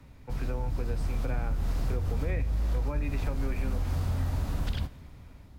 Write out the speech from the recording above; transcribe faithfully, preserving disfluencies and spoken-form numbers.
eu fiz alguma coisa assim pra, pra eu comer, eu vou ali deixar o miojinho no